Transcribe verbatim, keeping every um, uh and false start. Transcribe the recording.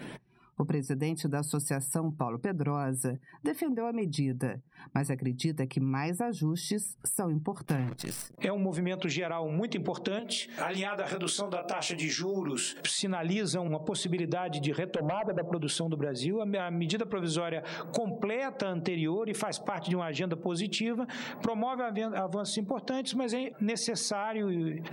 O presidente da associação, Paulo Pedrosa, defendeu a medida, mas acredita que mais ajustes são importantes. É um movimento geral muito importante, alinhado à redução da taxa de juros, sinaliza uma possibilidade de retomada da produção do Brasil. A medida provisória completa a anterior e faz parte de uma agenda positiva, promove avanços importantes, mas é necessário